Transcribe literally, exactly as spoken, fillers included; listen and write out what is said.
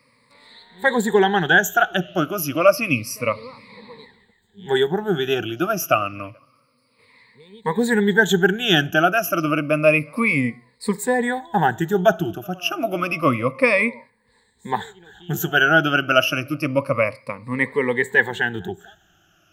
Fai così con la mano destra e poi così con la sinistra. Voglio proprio vederli, dove stanno? Ma così non mi piace per niente, la destra dovrebbe andare qui. Sul serio? Avanti, ti ho battuto, facciamo come dico io, ok? Ma un supereroe dovrebbe lasciare tutti a bocca aperta, non è quello che stai facendo tu.